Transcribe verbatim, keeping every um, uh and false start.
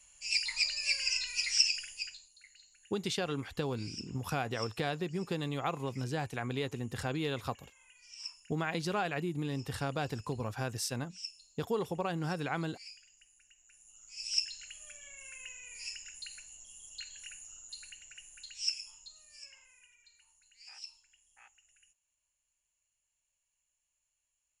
وانتشار المحتوى المخادع والكاذب يمكن أن يعرض نزاهة العمليات الانتخابية للخطر. ومع إجراء العديد من الانتخابات الكبرى في هذه السنة، يقول الخبراء أن هذا العمل